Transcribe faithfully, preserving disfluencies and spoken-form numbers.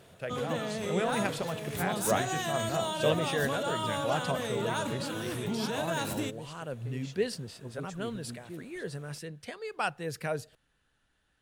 Take it home. And we only have so much capacity. Right. It's just not enough. So let me share another example. I talked to a leader recently who had started a lot of new businesses. And I've known this guy for years. And I said, tell me about this, because